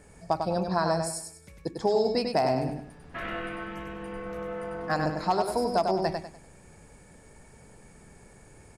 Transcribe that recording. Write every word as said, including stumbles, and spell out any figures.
Buckingham Palace, the tall Big Ben, and the colourful double-decker